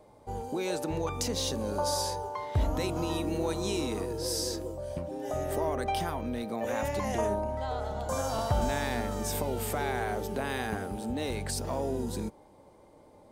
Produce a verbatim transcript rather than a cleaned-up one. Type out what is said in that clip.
Where's the morticians? They need more years for all the counting they gon' have to do. Nines, four fives, dimes, nicks, O's, and